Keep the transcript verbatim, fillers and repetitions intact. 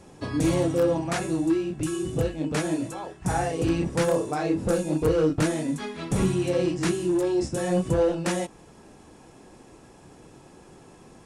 Me and Lil Michael, we be fucking bunny. High E fuck like fucking Bugs Bunny. P A G, we ain't stand for nothing.